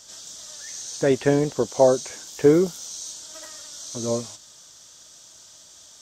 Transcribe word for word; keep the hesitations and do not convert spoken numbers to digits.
Stay tuned for part two of the